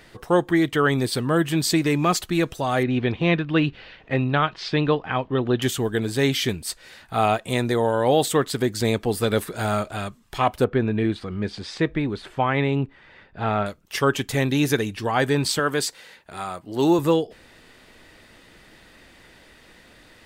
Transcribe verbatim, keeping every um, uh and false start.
appropriate during this emergency, they must be applied even-handedly and not single out religious organizations. Uh, and there are all sorts of examples that have uh, uh, popped up in the news. Like Mississippi was fining uh, church attendees at a drive-in service. Uh, Louisville